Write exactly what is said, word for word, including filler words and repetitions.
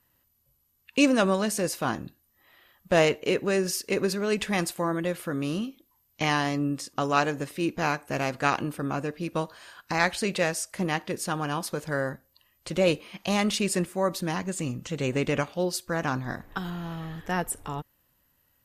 even though Melissa is fun, but it was, it was really transformative for me. And a lot of the feedback that I've gotten from other people, I actually just connected someone else with her today. And she's in Forbes magazine today. They did a whole spread on her. Oh, that's awesome.